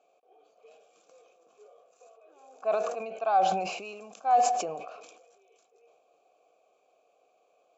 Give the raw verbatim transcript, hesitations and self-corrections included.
короткометражный фильм кастинг